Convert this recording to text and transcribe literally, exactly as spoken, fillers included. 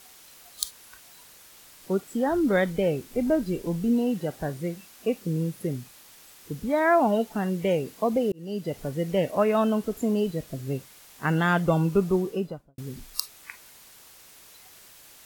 Otiambra day ebeje obi na ejapaze efi nsem. Obiara won ho kwan day obeye na ejapaze day oye ono nkote na ejapaze ana dom dodo ejapaze.